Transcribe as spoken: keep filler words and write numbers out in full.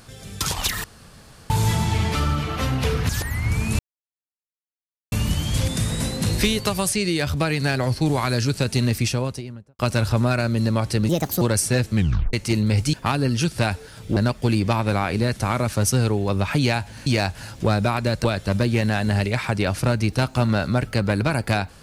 في تفاصيل أخبارنا، العثور على جثة في شواطئ منطقة الخمارة من معتمدية قصور السيف من بيت المهدي. على الجثة ونقل بعض العائلات تعرف صهر والضحية، وبعد وتبين أنها لأحد أفراد طاقم مركب البركة.